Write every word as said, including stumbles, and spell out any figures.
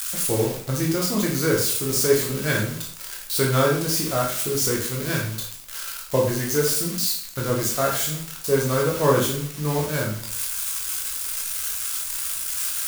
Therefore, as he does not exist for the sake of an end, so neither does he act for the sake of an end. Of his existence and of his action there is neither origin nor end.